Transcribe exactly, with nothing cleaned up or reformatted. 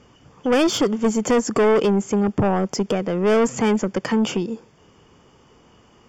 When should visitors go in Singapore to get a real sense of the country?